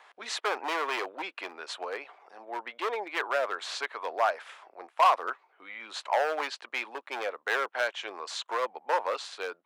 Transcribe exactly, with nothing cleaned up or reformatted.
We spent nearly a week in this way, and were beginning to get rather sick of the life, when Father, who used always to be looking at a bare patch in the scrub above us, said,